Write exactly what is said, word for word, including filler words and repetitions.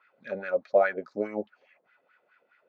and then apply the glue.